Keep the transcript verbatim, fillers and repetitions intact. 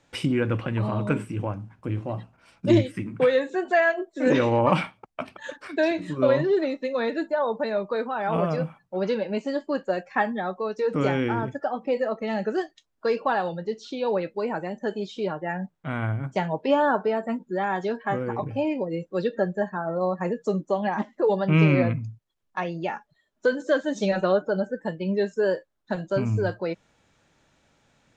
P 人的朋友好像更喜欢规划旅行。我也是这样子。有哦。对，我也是旅行，我也是叫我朋友规划，然后我就、啊、我就每每次就负责看，然后过后就讲啊这个 OK 这个 OK 这样，可是规划了我们就去哦，我也不会好像特地去，好像讲我不要不要这样子啊，就他 OK 我我就跟着他咯，还是尊重啊我们这个人、嗯、哎呀正式的事情的时候真的是肯定就是很正式的规划、